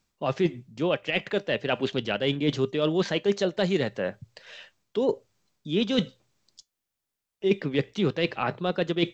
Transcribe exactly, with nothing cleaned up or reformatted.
और फिर जो अट्रैक्ट करता है फिर आप उसमें ज्यादा इंगेज होते हैं और वो साइकिल चलता ही रहता है। तो ये जो एक व्यक्ति होता है, एक आत्मा का जब एक